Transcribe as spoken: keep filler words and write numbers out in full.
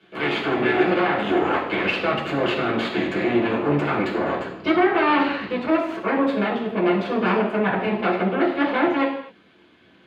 Richtung Radio, der Stadtvorstand steht Rede und Antwort. Die Bürger, die T U S und Menschen für Menschen, damit sind wir auf jeden Fall schon durch für heute.